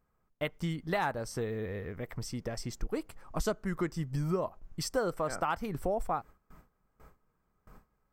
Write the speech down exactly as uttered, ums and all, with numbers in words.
at de lærer deres, øh, hvad kan man sige, deres historik, og så bygger de videre, i stedet for at starte ja. helt forfra.